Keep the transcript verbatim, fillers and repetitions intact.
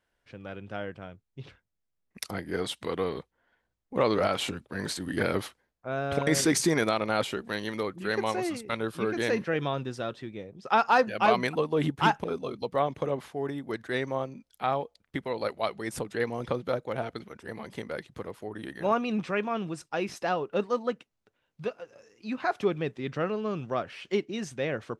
that entire time. I guess, but uh, what other asterisk rings do we have? Uh, twenty sixteen is not an asterisk ring, even though you could Draymond was say suspended for you a could say game. Draymond is out two games. I I Yeah, but I I mean, look, look, he, he I, put look, LeBron put up forty with Draymond out. People are like, "What? Wait till Draymond comes back." What happens when Draymond came back? He put up forty well, again. I mean, Draymond was iced out. Uh, li- like the uh, you have to admit the adrenaline rush. It is there for